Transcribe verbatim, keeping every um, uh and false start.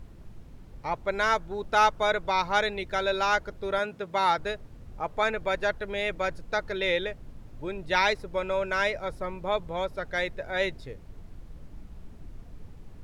अपना बूता पर बाहर निकललाक तुरन्त बाद अपन बजटमे बचतक लेल गुंजाइस बनओनाइ असम्भव भऽ सकैत अछि।